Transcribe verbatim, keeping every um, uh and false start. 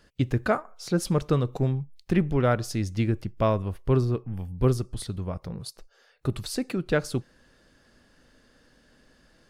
И така, след смъртта на Кун, три боляри се издигат и падат в бърза, в бърза последователност, като всеки от тях се